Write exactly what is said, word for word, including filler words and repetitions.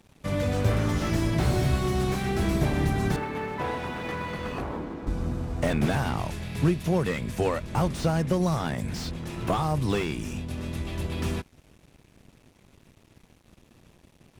And now, reporting for Outside the Lines, Bob Lee.